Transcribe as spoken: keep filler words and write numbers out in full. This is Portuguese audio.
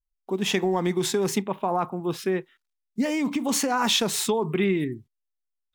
quando chega um amigo seu assim pra falar com você, e aí, o que você acha sobre